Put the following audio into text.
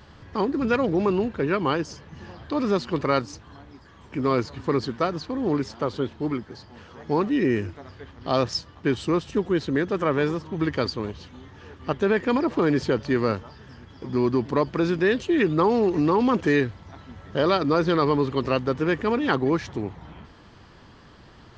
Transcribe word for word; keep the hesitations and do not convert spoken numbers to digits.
Não, de maneira alguma, nunca, jamais. Todas as contratas que, nós, que foram citadas foram licitações públicas, onde as pessoas tinham conhecimento através das publicações. A T V Câmara foi uma iniciativa do, do próprio presidente não, não manter. Ela, nós renovamos o contrato da T V Câmara em agosto.